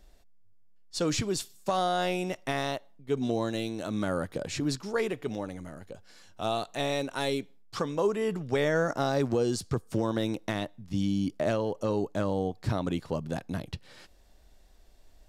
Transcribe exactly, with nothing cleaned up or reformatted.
So she was fine at Good Morning America. She was great at Good Morning America. Uh, and I promoted where I was performing at the L O L Comedy Club that night.